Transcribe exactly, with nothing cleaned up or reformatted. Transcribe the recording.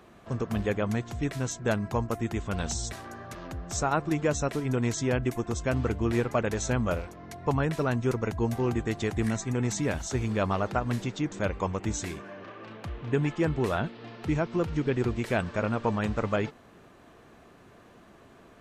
untuk menjaga match fitness dan competitiveness. Saat Liga satu Indonesia diputuskan bergulir pada Desember, pemain telanjur berkumpul di T C Timnas Indonesia sehingga malah tak mencicip fair kompetisi. Demikian pula, pihak klub juga dirugikan karena pemain terbaik